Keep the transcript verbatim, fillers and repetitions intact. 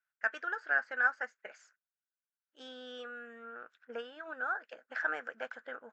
capítulos relacionados a estrés. Y mmm, leí uno, que déjame, de hecho estoy